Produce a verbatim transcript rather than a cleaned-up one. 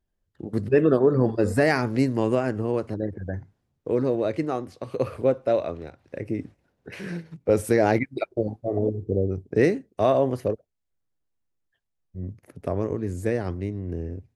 وكنت دايما اقول هم ازاي عاملين موضوع ان هو ثلاثة ده. اقول هو اكيد ما عندوش أخ- اخوات توأم يعني اكيد. بس عاجبني أوي موضوع إن هو ثلاثة. ايه اه اول ما اتفرجت. مم. كنت عمال اقول ازاي عاملين